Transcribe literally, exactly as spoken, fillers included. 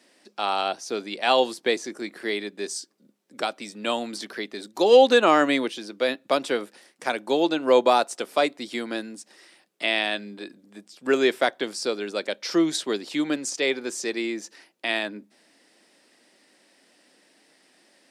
Uh, so the elves basically created this, got these gnomes to create this golden army, which is a b- bunch of kind of golden robots to fight the humans. And it's really effective. So there's like a truce where the humans stay to the cities, and